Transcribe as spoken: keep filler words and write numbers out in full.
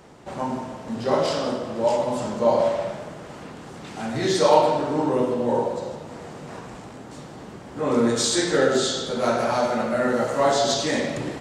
injunction of law comes from God. And He's the ultimate ruler of the world. You know, the stickers that I have in America, Christ is King.